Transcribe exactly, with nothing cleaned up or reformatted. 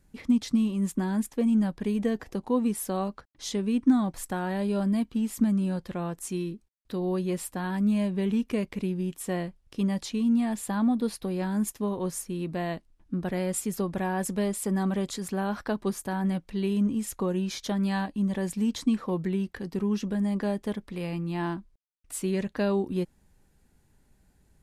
Tehnični in znanstveni napredek tako visok, še vedno obstajajo nepismeni otroci. To je stanje velike krivice, ki načenja samo dostojanstvo osebe. Brez izobrazbe se namreč zlahka postane plen izkoriščanja in različnih oblik družbenega trpljenja. Cerkev je